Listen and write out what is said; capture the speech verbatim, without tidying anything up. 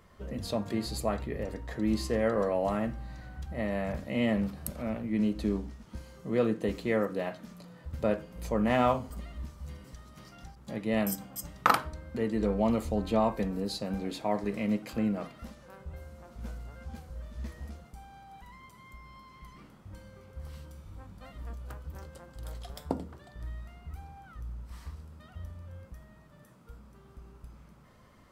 In some pieces, like you have a crease there or a line, uh, and uh, you need to really take care of that. But for now, again, they did a wonderful job in this, and there's hardly any cleanup.